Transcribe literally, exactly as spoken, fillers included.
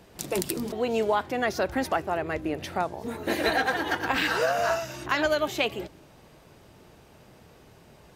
Thank you. When you walked in, I saw the principal. I thought I might be in trouble. I'm a little shaky.